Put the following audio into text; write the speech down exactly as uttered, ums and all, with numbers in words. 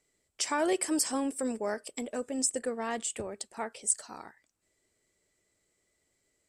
Charlie comes home from work and opens the garage door to park his car.